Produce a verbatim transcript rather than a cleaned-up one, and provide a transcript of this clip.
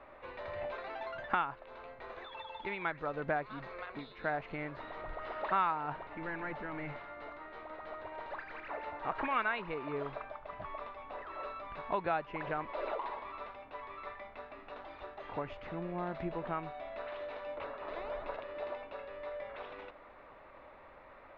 Ha. Give me my brother back, you, you trash cans. Ah, he ran right through me. Oh, come on, I hit you. Oh god, chain jump. Of course, two more people come.